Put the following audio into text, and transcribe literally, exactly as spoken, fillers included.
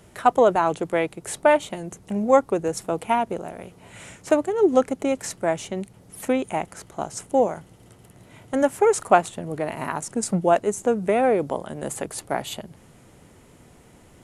couple of algebraic expressions and work with this vocabulary. So we're going to look at the expression three x plus four. And the first question we're going to ask is, what is the variable in this expression?